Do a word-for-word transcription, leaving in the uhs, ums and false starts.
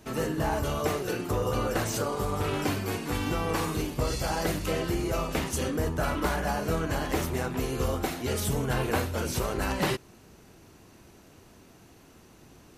Del lado del corazón, no me importa en qué lío se meta Maradona, es mi amigo y es una gran persona.